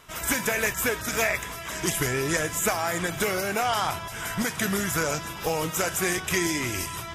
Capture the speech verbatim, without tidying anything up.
sind der letzte Dreck. Ich will jetzt einen Döner mit Gemüse und Tzatziki.